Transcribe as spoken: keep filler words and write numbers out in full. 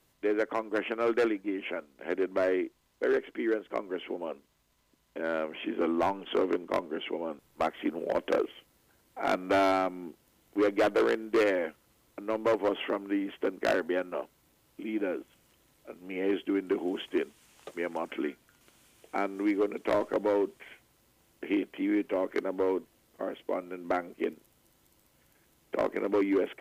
there's a congressional delegation headed by a very experienced congresswoman. Um, she's a long-serving congresswoman, Maxine Waters. And um, we are gathering there, a number of us from the Eastern Caribbean now, leaders. And Mia is doing the hosting, Mia Motley. And we're going to talk about Haiti, we're talking about correspondent banking, talking about U S